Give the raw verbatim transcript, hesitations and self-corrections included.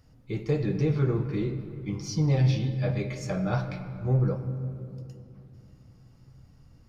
était de développer une synergie avec sa marque Montblanc.